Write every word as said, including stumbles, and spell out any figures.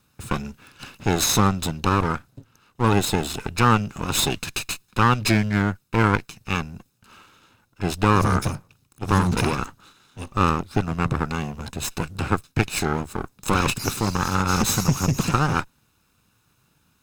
and his sons and daughter. Well, he says John, let's see, Don Junior, Eric, and his daughter, Ivanka, yeah. Uh, couldn't remember her name. I just, her picture of her flashed before my eyes, and I'm like, ah.